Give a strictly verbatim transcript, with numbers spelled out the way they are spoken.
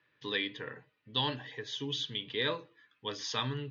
Later, Don Jesus Miguel was summoned